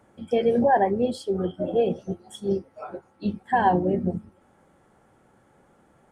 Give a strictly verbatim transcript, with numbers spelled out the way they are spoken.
itera indwara nyinshi mu gihe ititaweho